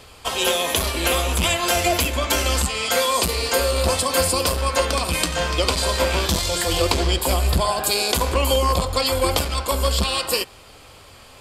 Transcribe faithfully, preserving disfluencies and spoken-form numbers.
So you do it and party. Couple more buckle, you and a couple shorty.